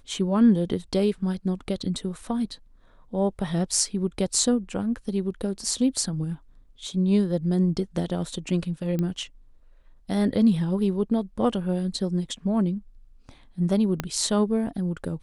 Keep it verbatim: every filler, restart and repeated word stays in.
She wondered if Dave might not get into a fight, or perhaps he would get so drunk that he would go to sleep somewhere. She knew that men did that after drinking very much. And anyhow, he would not bother her until next morning, and then he would be sober and would go